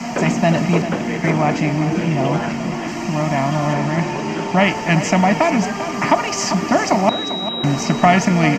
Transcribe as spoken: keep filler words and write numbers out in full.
I spend it rewatching, you know, Throwdown or whatever. Right, and so my thought is, how many, there's a lot, surprisingly,